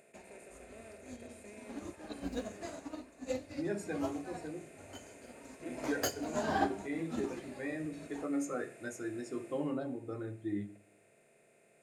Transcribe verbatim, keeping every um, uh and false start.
Minha semana está sendo a semana tá muito quente, está chovendo, porque está nessa, nessa, nesse outono, né, mudando entre